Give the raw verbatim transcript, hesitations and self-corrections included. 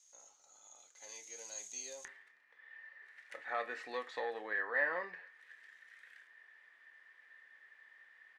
Uh, kind of get an idea of how this looks all the way around.